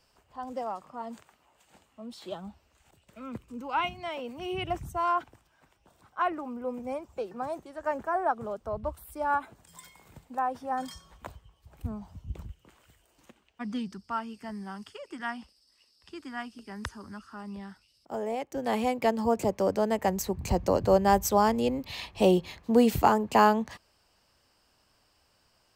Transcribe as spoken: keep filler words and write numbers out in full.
thang dewa khan om siang um du ai nei ni hi la sa a lum lum nen pe mai ti cha kan kal lak lo to box sia lai hian hm adi tu pa hi kan lang khi ti lai khi ti lai ki kan chho na khania ole tu na hen kan ho thla to do na kan suk thla to do na chuanin hei mui fang tang